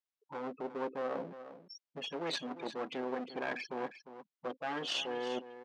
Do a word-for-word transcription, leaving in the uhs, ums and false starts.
从读博的就是为什么读博这个问题来说，我当时